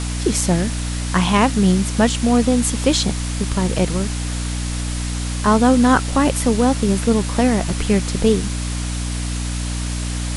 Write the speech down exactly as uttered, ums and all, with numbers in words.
"Thank you, sir. I have means much more than sufficient," replied Edward, although not quite so wealthy as little Clara appeared to be.